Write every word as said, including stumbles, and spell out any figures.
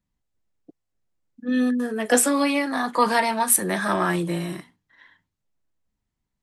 うん、なんかそういうの憧れますね、ハワイで。